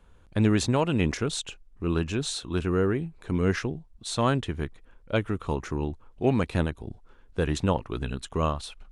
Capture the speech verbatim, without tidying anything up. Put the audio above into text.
And there is not an interest, religious, literary, commercial, scientific, agricultural, or mechanical, that is not within its grasp.